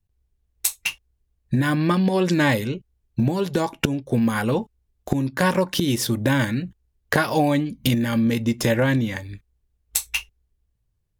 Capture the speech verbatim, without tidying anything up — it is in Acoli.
Nam ma mol Nile mol dok tung kumalo kun kato ki i Sudan ka ony i nam Mediterranean.